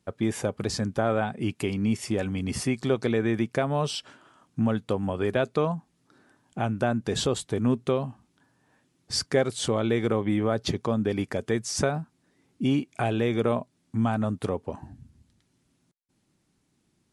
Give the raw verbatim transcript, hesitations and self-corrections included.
La pieza presentada y que inicia el miniciclo che le dedicamos molto moderato, andante sostenuto, scherzo allegro vivace con delicatezza e allegro ma non troppo.